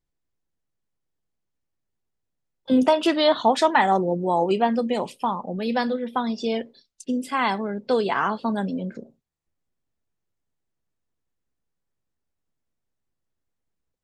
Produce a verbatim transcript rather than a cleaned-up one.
嗯，但这边好少买到萝卜，我一般都没有放，我们一般都是放一些青菜或者是豆芽放在里面煮。